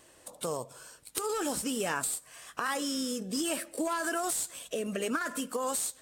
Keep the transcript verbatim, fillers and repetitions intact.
Todos los días hay diez cuadros emblemáticos